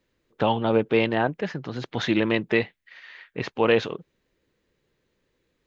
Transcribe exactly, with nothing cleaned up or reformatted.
Estaba una V P N antes, entonces posiblemente es por eso.